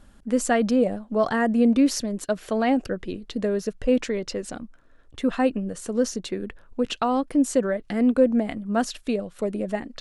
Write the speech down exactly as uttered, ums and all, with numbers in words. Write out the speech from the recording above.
This idea will add the inducements of philanthropy to those of patriotism, to heighten the solicitude which all considerate and good men must feel for the event.